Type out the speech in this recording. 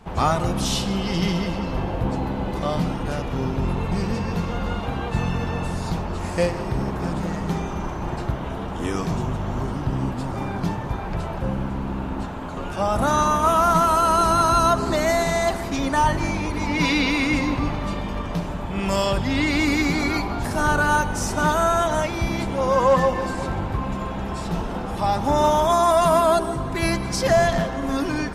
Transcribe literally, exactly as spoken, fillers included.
말없이 바라보는 해변의 여인 바람에 휘날리니 머리카락 사이로 황혼빛에